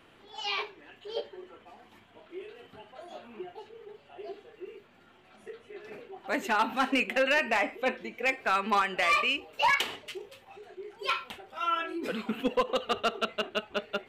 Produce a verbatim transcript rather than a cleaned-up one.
पजामा निकल रहा, डायपर दिख रहा। Come on daddy.